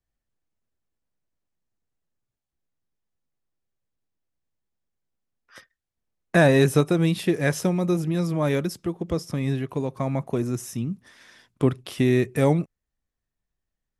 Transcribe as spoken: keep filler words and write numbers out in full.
É, exatamente. Essa é uma das minhas maiores preocupações de colocar uma coisa assim, porque é um,